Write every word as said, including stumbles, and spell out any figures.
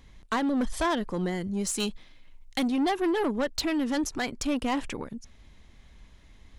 I'm a methodical man, you see, and you never know what turn events might take afterwards.